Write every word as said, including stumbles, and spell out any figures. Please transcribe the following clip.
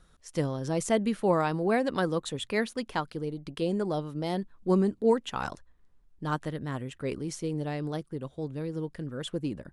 Still, as I said before, I am aware that my looks are scarcely calculated to gain the love of man, woman, or child. Not that it matters greatly, seeing that I am likely to hold very little converse with either.